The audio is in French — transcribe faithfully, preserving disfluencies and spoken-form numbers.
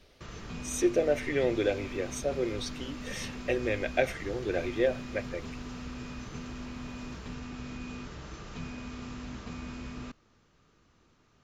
C'est un affluent de la rivière Savonowski, elle-même affluent de la rivière Naknek.